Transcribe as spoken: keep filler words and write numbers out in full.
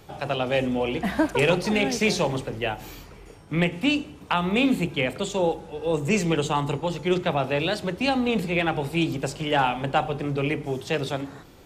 Καταλαβαίνουμε όλοι. Η ερώτηση είναι εξής όμως, παιδιά. Με τι αμήνθηκε αυτός ο, ο δύσμερος άνθρωπος, ο κύριος Καβαδέλλας, με τι αμήνθηκε για να αποφύγει τα σκυλιά μετά από την εντολή που τους έδωσαν